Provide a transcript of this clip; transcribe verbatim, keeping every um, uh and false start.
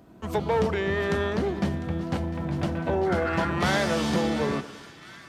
Foreboding. Oh, my mind is over.